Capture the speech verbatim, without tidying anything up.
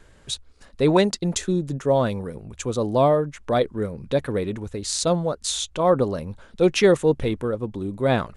They went into the drawing room, which was a large, bright room decorated with a somewhat startling, though cheerful, paper of a blue ground.